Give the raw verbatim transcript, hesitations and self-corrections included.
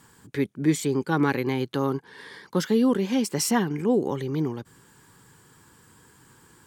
Pyt-Bysin kamarineitoon, koska juuri heistä Saint Loup oli minulle